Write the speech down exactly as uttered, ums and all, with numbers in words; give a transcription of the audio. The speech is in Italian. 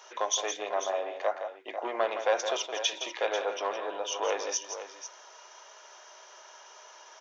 con sede in America, il cui manifesto specifica le ragioni della sua esistenza.